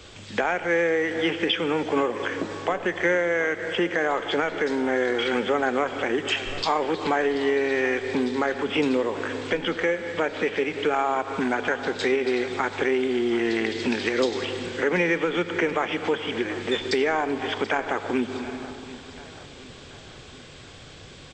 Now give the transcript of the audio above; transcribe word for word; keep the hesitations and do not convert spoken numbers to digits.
Dar este și un om cu noroc. Poate că cei care au acționat în, în zona noastră aici au avut mai, mai puțin noroc. Pentru că v-ați referit la această tăiere a trei zerouri. Rămâne de văzut când va fi posibil. Despre ea am discutat acum